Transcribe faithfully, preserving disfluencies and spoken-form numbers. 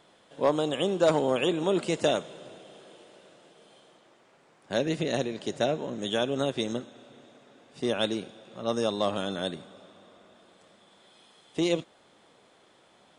ومن عنده علم الكتاب. هذه في أهل الكتاب، وهم يجعلونها في من؟ في علي رضي الله عن علي. في